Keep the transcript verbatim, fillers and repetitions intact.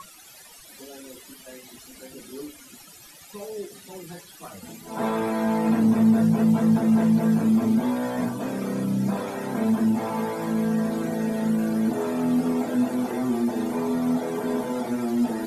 Só o rectifier.